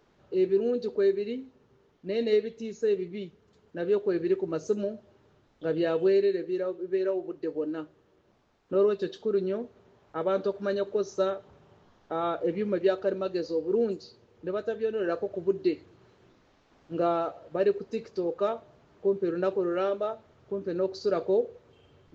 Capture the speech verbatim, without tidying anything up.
ebirungi kwebiri nene ebitiisa ebibi nabyo kwebiri ku masimu nga byabwerere bibeerawo obudde bwonna n'olwekyo kikulu nnyo abantu okumanya kukozesa ebyuma bya kalimagezi obulungi ne batabyonolerako ku budde nga bali ku TikTok kumpi lunaku lulamba kumpi n'okusulako